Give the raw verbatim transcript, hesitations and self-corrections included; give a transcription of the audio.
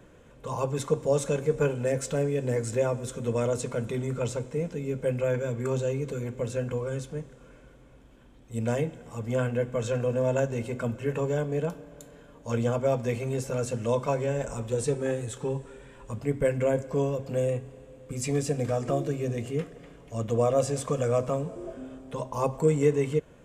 तो आप इसको पॉज करके फिर नेक्स्ट टाइम या नेक्स्ट डे आप इसको दोबारा से कंटिन्यू कर सकते हैं। तो ये पेन ड्राइव है, अभी हो जाएगी। तो एट परसेंट होगा इसमें, ये नाइन, अब यहाँ हंड्रेड परसेंट होने वाला है। देखिए कंप्लीट हो गया है मेरा। और यहाँ पे आप देखेंगे इस तरह से लॉक आ गया है। अब जैसे मैं इसको अपनी पेन ड्राइव को अपने पीसी में से निकालता हूँ तो ये देखिए, और दोबारा से इसको लगाता हूँ तो आपको ये देखिए